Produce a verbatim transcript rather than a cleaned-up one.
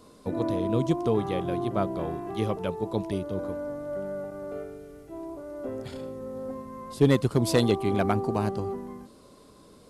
Cậu có thể nói giúp tôi vài lời với ba cậu về hợp đồng của công ty tôi không? Xưa nay tôi không xen vào chuyện làm ăn của ba tôi.